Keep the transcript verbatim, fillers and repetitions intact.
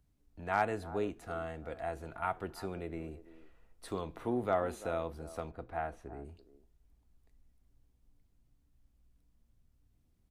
not as wait time, but as an opportunity to improve ourselves in some capacity.